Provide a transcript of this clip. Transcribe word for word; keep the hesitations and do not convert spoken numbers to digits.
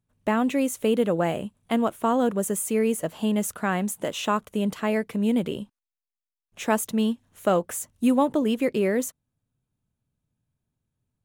Boundaries faded away, and what followed was a series of heinous crimes that shocked the entire community. Trust me, folks, you won't believe your ears.